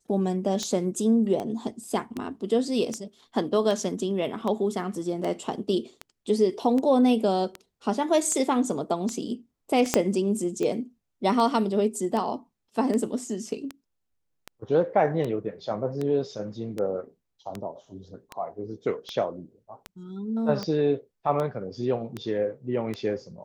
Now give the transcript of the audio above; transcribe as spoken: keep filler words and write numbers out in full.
我们的神经元很像嘛，不就是也是很多个神经元，然后互相之间在传递，就是通过那个好像会释放什么东西在神经之间，然后他们就会知道发生什么事情。我觉得概念有点像，但是因为神经的传导速度是很快，就是最有效率的嘛。嗯、但是他们可能是用一些利用一些什么